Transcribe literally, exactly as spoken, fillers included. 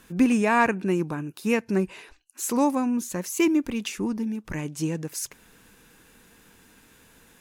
бильярдной, банкетной, словом, со всеми причудами прадедовской.